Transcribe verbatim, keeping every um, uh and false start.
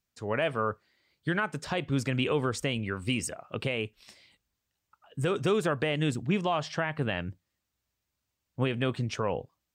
or whatever, you're not the type who's going to be overstaying your visa, okay? Th- those are bad news. We've lost track of them. We have no control.